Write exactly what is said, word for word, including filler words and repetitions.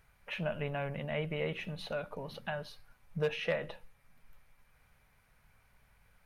affectionately known in aviation circles as "The Shed".